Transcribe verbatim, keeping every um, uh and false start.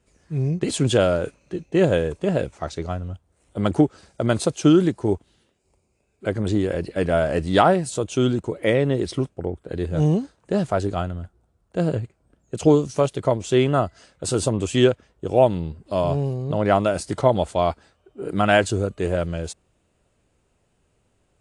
Mm. Det synes jeg, det, det, har, det har jeg faktisk ikke regnet med. At man, kunne, at man så tydeligt kunne, hvad kan man sige, at, at, at jeg så tydeligt kunne ane et slutprodukt af det her. Mm. Det har jeg faktisk ikke regnet med. Det havde jeg ikke. Jeg troede først, det kom senere, altså som du siger, i Rommen og mm. nogle af de andre, altså det kommer fra, man har altid hørt det her med